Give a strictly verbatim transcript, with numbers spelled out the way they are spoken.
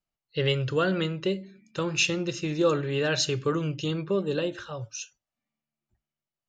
Eventualmente, Townshend decidió olvidarse por un tiempo de Lifehouse.